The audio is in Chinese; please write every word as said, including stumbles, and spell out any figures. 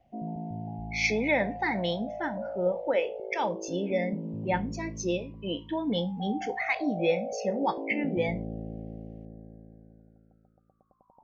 时任泛民泛合会召集人梁家杰与多名民主派议员前往支援。